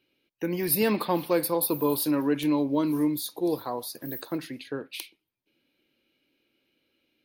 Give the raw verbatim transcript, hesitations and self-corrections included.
The museum complex also boasts an original one-room schoolhouse and a country church.